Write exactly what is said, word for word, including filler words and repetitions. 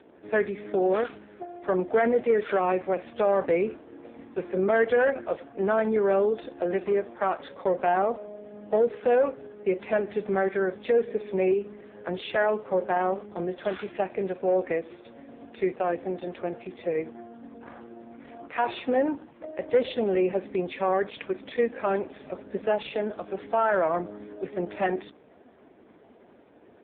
thirty-four from Grenadier Drive, West Derby, with the murder of nine-year-old Olivia Pratt-Corbell. Also, the attempted murder of Joseph Nee and Cheryl Corbell on the twenty-second of August two thousand twenty-two. Cashman additionally has been charged with two counts of possession of a firearm with intent